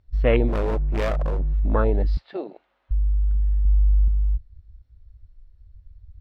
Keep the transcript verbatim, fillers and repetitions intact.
say myopia of minus two.